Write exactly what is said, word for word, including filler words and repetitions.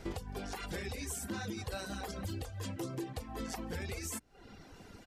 Feliz Navidad. Feliz